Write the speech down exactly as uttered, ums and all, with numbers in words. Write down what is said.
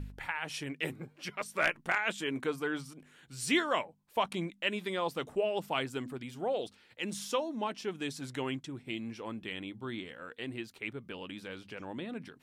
passion and just that passion, because there's zero fucking anything else that qualifies them for these roles. And so much of this is going to hinge on Danny Briere and his capabilities as general manager.